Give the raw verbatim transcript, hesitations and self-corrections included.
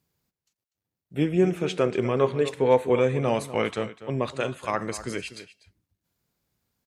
Vivien verstand immer noch nicht, worauf Ola hinaus wollte, und machte ein fragendes Gesicht.